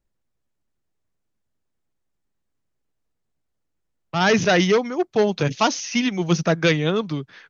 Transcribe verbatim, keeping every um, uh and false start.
Mas aí é o meu ponto. É facílimo você estar ganhando